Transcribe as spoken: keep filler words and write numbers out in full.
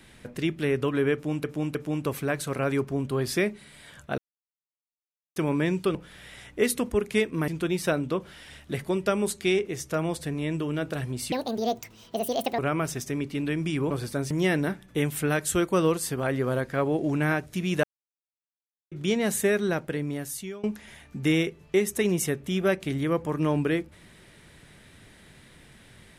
doble u doble u doble u punto flaxoradio punto es. A este momento, esto porque, sintonizando, les contamos que estamos teniendo una transmisión en directo. Es decir, este programa se está emitiendo en vivo. Nos están mañana en Flaxo, Ecuador, se va a llevar a cabo una actividad. Viene a ser la premiación de esta iniciativa que lleva por nombre